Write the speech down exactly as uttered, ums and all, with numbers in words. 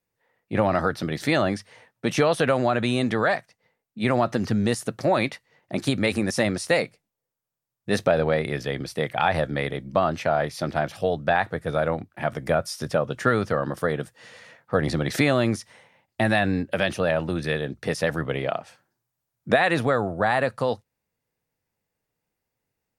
You don't want to hurt somebody's feelings, but you also don't want to be indirect. You don't want them to miss the point and keep making the same mistake. This, by the way, is a mistake I have made a bunch. I sometimes hold back because I don't have the guts to tell the truth, or I'm afraid of hurting somebody's feelings. And then eventually I lose it and piss everybody off. That is where radical